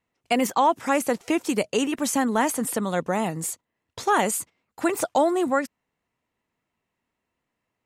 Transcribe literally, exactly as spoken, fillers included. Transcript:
And is all priced at fifty to eighty percent less than similar brands. Plus, Quince only works